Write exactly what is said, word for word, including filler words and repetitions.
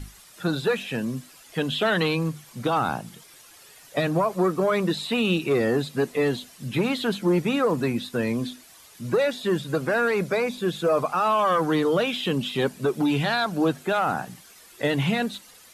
position concerning God. And what we're going to see is that as Jesus revealed these things, this is the very basis of our relationship that we have with God. And hence,